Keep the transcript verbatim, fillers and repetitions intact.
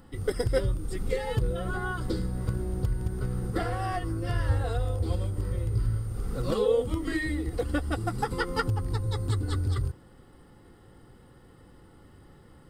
Come together right now. All over me. All over me.